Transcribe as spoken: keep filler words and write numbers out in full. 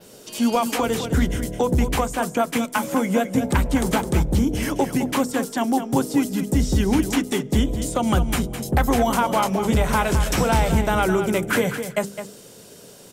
You are for the street, oh because I drop it afro, you think I can rap again? Oh because your chamo post you, you think she would cheat again? Some tea, everyone have our moving the hardest, pull our hand down and look in the crib.